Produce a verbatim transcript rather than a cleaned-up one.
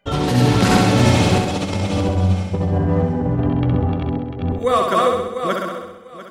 Welcome.